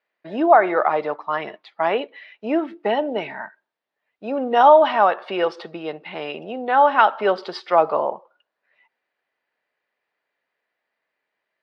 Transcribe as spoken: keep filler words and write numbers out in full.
You are your ideal client, right? You've been there. You know how it feels to be in pain. You know how it feels to struggle.